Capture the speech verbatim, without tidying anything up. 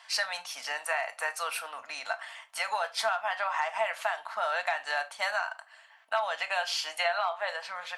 生命体征在在做出努力了。结果吃完饭之后还开始犯困，我就感觉天哪，那我这个时间浪费的是不是